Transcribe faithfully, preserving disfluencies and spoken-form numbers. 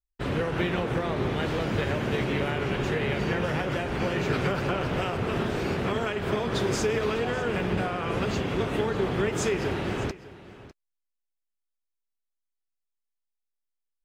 There will be no problem. I'd love to help dig you out of a tree. I've never had that pleasure. All right, folks, we'll see you later, and uh, let's look forward to a great season.